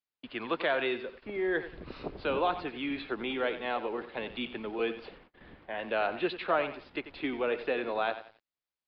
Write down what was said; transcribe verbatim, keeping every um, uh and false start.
you can look out is up here. So lots of views for me right now, but we're kind of deep in the woods. And uh, I'm just trying to stick to what I said in the last